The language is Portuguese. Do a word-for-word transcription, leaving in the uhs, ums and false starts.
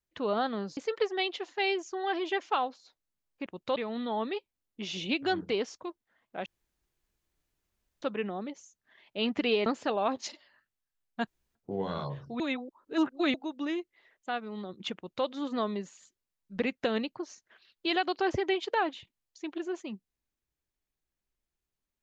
anos e simplesmente fez um R G falso. Tipo, todo um nome gigantesco, hum. eu acho, sobrenomes, entre eles Lancelot, Uau. Will, Will Goblet, sabe, um nome, tipo, todos os nomes britânicos, e ele adotou essa identidade, simples assim.